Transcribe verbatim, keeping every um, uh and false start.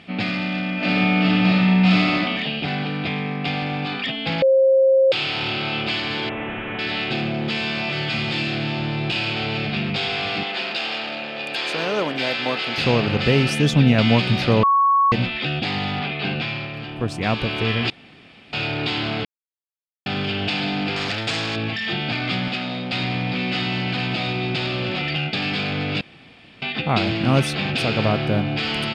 So the other one you had more control over the bass. This one you have more control. Of course, the output fader. Alright, now let's talk about the